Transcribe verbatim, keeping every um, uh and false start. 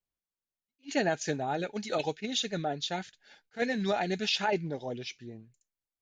Die internationale und die Europäische Gemeinschaft können nur eine bescheidene Rolle spielen.